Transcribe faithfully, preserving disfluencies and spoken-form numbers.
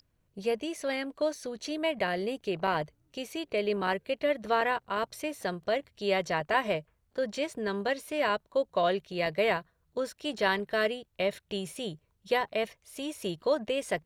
यदि स्वयं को सूची में डालने के बाद किसी टेलीमार्केटर द्वारा आपसे संपर्क किया जाता है, तो जिस नंबर से आपको कॉल किया गया, उसकी जानकारी एफ़ टी सी या एफ़ सी सी को दे सकते हैं।